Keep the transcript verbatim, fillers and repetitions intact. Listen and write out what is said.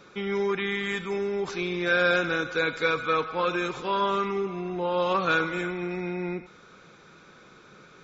يريدوا خيانتك فقد خانوا الله من